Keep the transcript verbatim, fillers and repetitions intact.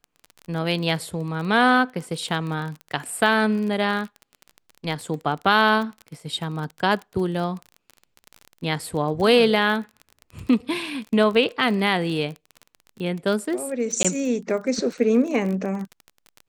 No ve ni a su mamá, que se llama Cassandra, ni a su papá, que se llama Cátulo, ni a su abuela. No ve a nadie. Y entonces... Pobrecito, em- qué sufrimiento.